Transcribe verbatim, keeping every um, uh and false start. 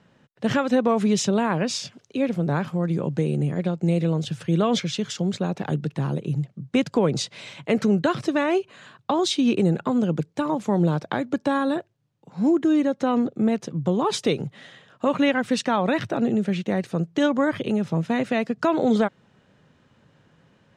Dan gaan we het hebben over je salaris. Eerder vandaag hoorde je op B N R dat Nederlandse freelancers zich soms laten uitbetalen in bitcoins. En toen dachten wij, als je je in een andere betaalvorm laat uitbetalen, hoe doe je dat dan met belasting? Hoogleraar Fiscaal Recht aan de Universiteit van Tilburg, Inge van Vijfwijken, kan ons daar